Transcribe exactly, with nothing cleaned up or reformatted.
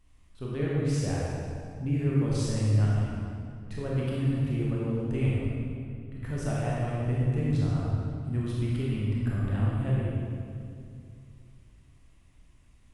So there we sat, neither of us saying nothing, till I began to feel a little damp, because I had my thin things on, and it was beginning to come down heavy.